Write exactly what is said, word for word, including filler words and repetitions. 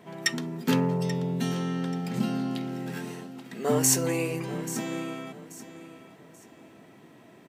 Marceline.